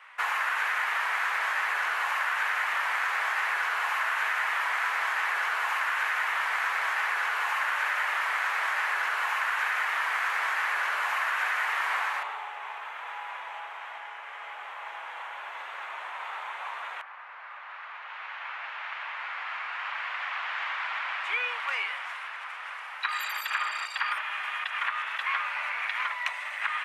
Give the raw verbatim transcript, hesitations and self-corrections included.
Gee whiz.